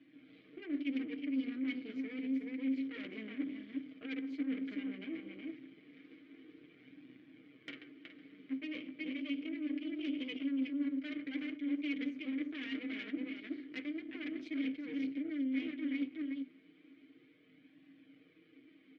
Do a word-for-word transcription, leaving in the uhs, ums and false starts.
അതിന് കുറച്ചിലേക്ക്